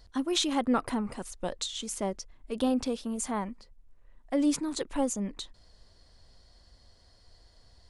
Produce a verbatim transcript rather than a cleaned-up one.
"I wish you had not come, Cuthbert," she said, again taking his hand. "At least not at present."